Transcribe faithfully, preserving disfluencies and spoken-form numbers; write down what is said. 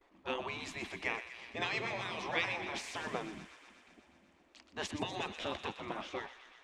Uh, we easily forget. You know, even when I was writing this sermon, this moment popped up in my heart.